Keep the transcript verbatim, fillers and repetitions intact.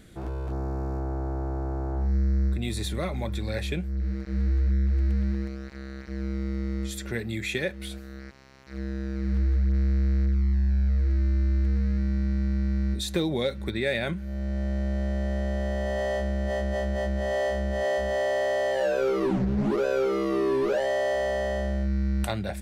You can use this without modulation, just to create new shapes. It'll still work with the A M. And F